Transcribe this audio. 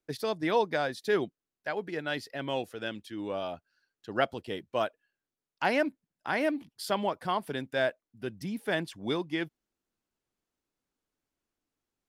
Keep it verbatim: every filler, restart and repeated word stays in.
They still have the old guys too. That would be a nice M O for them to uh, to replicate. But I am I am somewhat confident that the defense will give